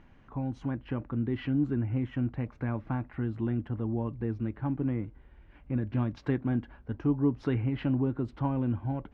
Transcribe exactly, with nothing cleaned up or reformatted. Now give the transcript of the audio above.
Cold sweatshop conditions in Haitian textile factories linked to the Walt Disney Company. In a joint statement, the two groups say Haitian workers toil in hot,